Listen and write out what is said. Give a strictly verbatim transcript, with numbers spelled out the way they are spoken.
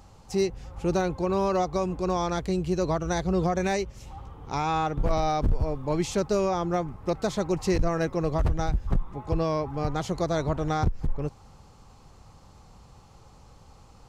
সুতরাং কোনো রকম কোনো অনাকাঙ্ক্ষিত ঘটনা এখনও ঘটে নাই, আর ভবিষ্যতেও আমরা প্রত্যাশা করছি এই ধরনের কোনো ঘটনা, কোনো নাশকতার ঘটনা কোনো